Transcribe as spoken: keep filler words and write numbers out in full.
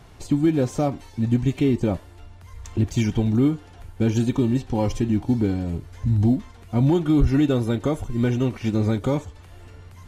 Si vous voulez là, ça, les duplicates là, les petits jetons bleus, bah, je les économise pour acheter du coup bah, boue. À moins que je l'ai dans un coffre, imaginons que j'ai dans un coffre,